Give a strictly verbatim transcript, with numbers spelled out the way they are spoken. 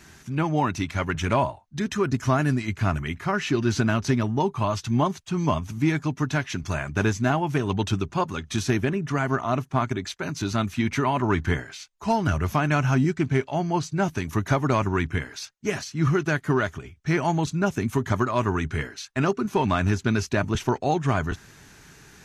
No warranty coverage at all. Due to a decline in the economy, CarShield is announcing a low-cost month-to-month vehicle protection plan that is now available to the public to save any driver out-of-pocket expenses on future auto repairs. Call now to find out how you can pay almost nothing for covered auto repairs. Yes, you heard that correctly. Pay almost nothing for covered auto repairs. An open phone line has been established for all drivers.